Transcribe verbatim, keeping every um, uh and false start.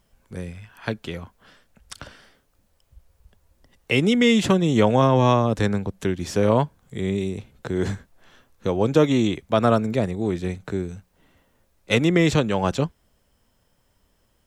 네, 할게요. 애니메이션이 영화화되는 것들 있어요. 이 그 원작이 만화라는 게 아니고 이제 그 애니메이션 영화죠.